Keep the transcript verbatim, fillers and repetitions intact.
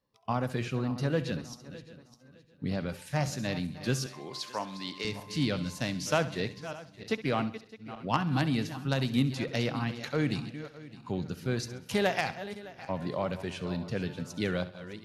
artificial intelligence. We have a fascinating discourse from the F T on the same subject, particularly on why money is flooding into A I coding, called the first killer app of the artificial intelligence era.